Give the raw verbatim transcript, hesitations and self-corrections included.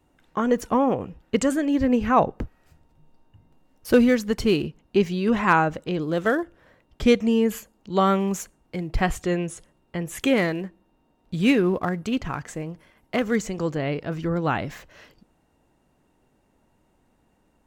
on its own. It doesn't need any help. So here's the tea. If you have a liver, kidneys, lungs, intestines, and skin, you are detoxing every single day of your life.